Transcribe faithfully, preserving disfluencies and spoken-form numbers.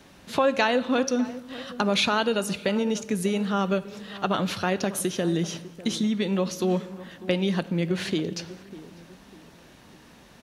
Voll geil heute, aber schade, dass ich Benny nicht gesehen habe, aber am Freitag sicherlich. Ich liebe ihn doch so. Benny hat mir gefehlt.